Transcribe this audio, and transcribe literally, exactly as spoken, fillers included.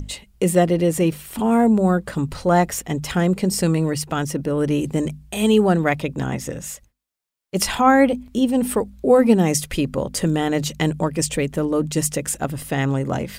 is that it is a far more complex and time-consuming responsibility than anyone recognizes. It's hard even for organized people to manage and orchestrate the logistics of a family life.